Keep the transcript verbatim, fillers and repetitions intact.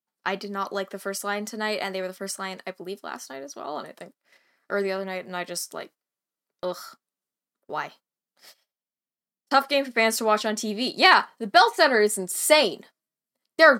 I did not like the first line tonight, and they were the first line, I believe, last night as well, and I think, or the other night, and I just, like, ugh, why? Tough game for fans to watch on T V. Yeah, the Bell Center is insane. There are